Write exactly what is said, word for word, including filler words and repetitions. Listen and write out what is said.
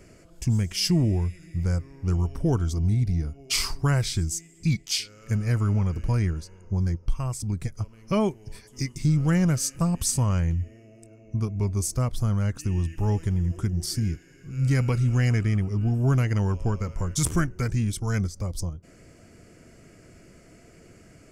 to make sure that the reporters, the media, trashes each and every one of the players when they possibly can. Oh, it, he ran a stop sign, but the stop sign actually was broken and you couldn't see it. Yeah, but he ran it anyway. We're not going to report that part. Just print that he ran a stop sign.